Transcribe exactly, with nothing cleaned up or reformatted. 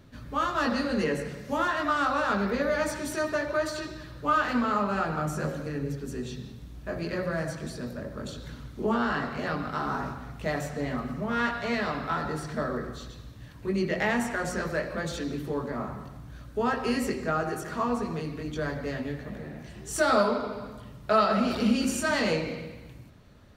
Why am I doing this? Why am I allowed? Have you ever asked yourself that question? Why am I allowing myself to get in this position? Have you ever asked yourself that question? Why am I cast down? Why am I discouraged? We need to ask ourselves that question before God. What is it, God, that's causing me to be dragged down? You're coming. So, uh, he, he's saying,